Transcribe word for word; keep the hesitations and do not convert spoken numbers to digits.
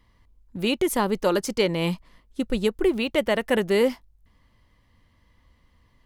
வீட்டு சாவி தொலைச்சிட்டேனே, இப்ப எப்படி வீட்ட திறக்கறது?